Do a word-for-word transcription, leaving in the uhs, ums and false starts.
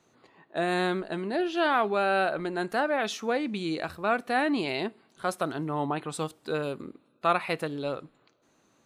منرجع ومن نتابع شوي بأخبار تانية، خاصة أنه مايكروسوفت طرحت